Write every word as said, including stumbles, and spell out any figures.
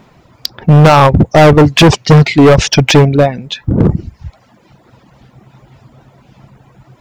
Now I will drift gently off to dreamland.